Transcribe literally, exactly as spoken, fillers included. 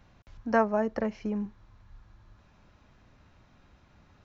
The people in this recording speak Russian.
давай трофим